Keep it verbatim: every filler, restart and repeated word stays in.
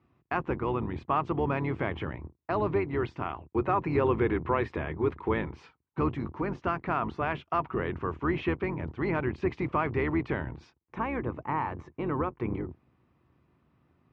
Ethical and responsible manufacturing. Elevate your style without the elevated price tag with Quince. Go to quince.com slash upgrade for free shipping and three hundred sixty-five day returns. Tired of ads interrupting your...